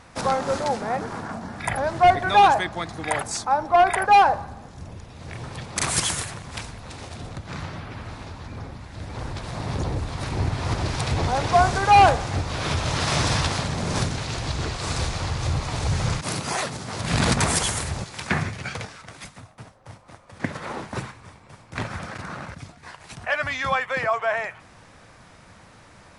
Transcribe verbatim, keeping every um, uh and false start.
I'm going to do, man? I am going Acknowledge to die. Waypoint coordinates. I am going to die. I am going to die. Enemy U A V overhead.